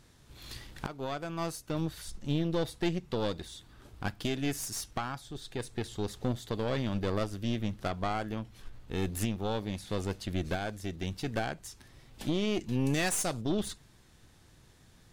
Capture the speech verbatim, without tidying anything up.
Agora nós estamos indo aos territórios, aqueles espaços que as pessoas constroem, onde elas vivem, trabalham, eh, desenvolvem suas atividades e identidades, e nessa busca